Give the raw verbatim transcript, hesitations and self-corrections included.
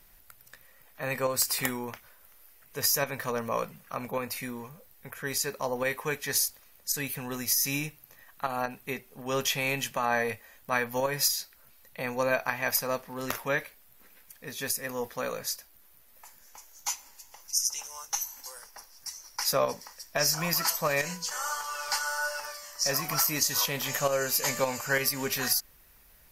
and it goes to the seven color mode. I'm going to increase it all the way quick just so you can really see. Uh, it will change by my voice, and what I have set up really quick is just a little playlist. So as the music's playing, as you can see, it's just changing colors and going crazy, which is